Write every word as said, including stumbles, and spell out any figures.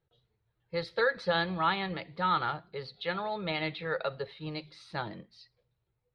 His third son, Ryan McDonough, is general manager of the Phoenix Suns.